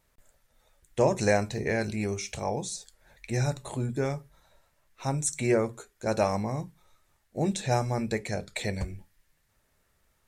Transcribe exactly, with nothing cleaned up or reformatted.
Dort lernte er Leo Strauss, Gerhard Krüger, Hans Georg Gadamer und Hermann Deckert kennen.